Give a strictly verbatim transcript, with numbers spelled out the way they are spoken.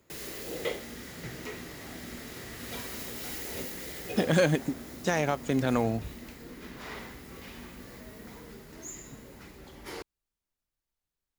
ใช่ครับเป็นธนู